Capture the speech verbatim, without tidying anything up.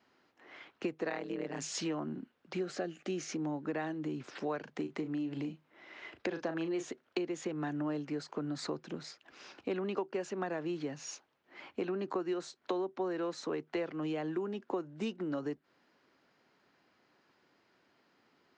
que trae liberación. Dios altísimo, grande y fuerte y temible. Pero también es, eres Emmanuel, Dios con nosotros, el único que hace maravillas, el único Dios todopoderoso, eterno y al único digno de